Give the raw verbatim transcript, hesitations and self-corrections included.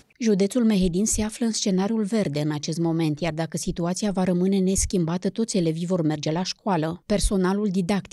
Județul Mehedin se află în scenariul verde în acest moment, iar dacă situația va rămâne neschimbată, toți elevii vor merge la școală. Personalul didactic